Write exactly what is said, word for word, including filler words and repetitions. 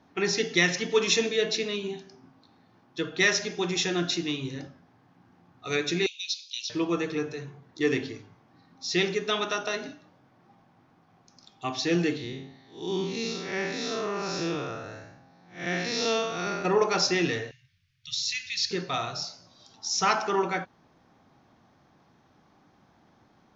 और इसके कैश की पोजीशन भी अच्छी नहीं है। जब कैश की पोजीशन अच्छी नहीं है, अगर चलिए कैश फ्लो को देख लेते हैं। ये देखिए सेल कितना बताता है, ये आप सेल देखिए करोड़ का सेल है, तो सिर्फ इसके पास सात करोड़ का